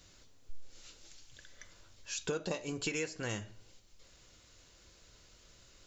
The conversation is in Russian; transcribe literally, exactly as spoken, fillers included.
что то интересное